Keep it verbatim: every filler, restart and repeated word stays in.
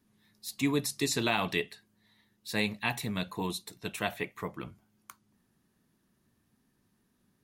Stewards disallowed it, saying Attima caused the traffic problem.